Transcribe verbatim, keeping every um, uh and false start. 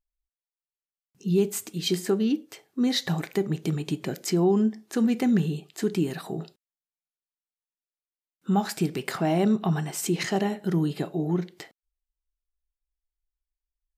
Jetzt ist es soweit, wir starten mit der Meditation, um wieder mehr zu dir zu kommen. Mach's dir bequem an einem sicheren, ruhigen Ort.